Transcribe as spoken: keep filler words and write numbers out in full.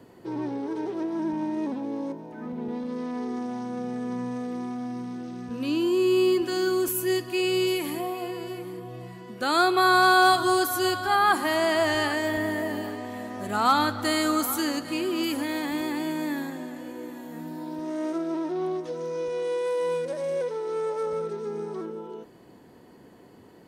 नींद उसकी है, दिमाग उसका है, रातें उसकी हैं,